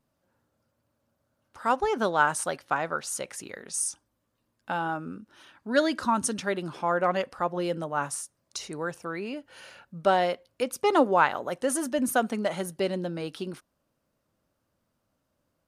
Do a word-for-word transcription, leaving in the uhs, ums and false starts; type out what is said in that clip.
probably the last like five or six years. Um, really concentrating hard on it probably in the last two or three, but it's been a while. Like this has been something that has been in the making.